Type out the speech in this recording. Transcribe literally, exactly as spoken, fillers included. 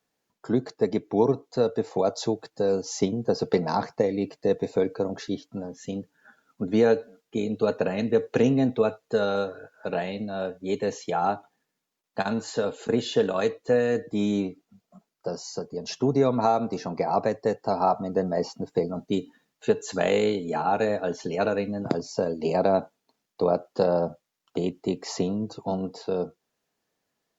Glück der Geburt äh, bevorzugt äh, sind, also benachteiligte Bevölkerungsschichten äh, sind. Und wir gehen dort rein, wir bringen dort äh, rein äh, jedes Jahr ganz äh, frische Leute, die, das, die ein Studium haben, die schon gearbeitet haben in den meisten Fällen und die für zwei Jahre als Lehrerinnen, als äh, Lehrer dort äh, tätig sind und äh,